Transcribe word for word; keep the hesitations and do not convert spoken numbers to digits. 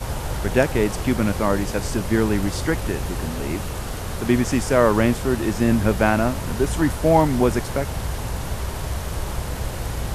For decades, Cuban authorities have severely restricted who can leave. The B B C's Sarah Rainsford is in Havana. This reform was expected.